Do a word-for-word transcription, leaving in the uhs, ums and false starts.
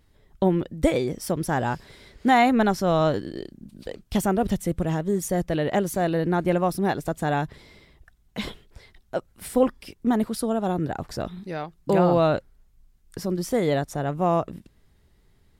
om dig som så här, nej men alltså Cassandra har betett sig på det här viset, eller Elsa eller Nadja eller vad som helst, att så här, folk, människor sårar varandra också. Ja. Och ja. som du säger, att så här, vad,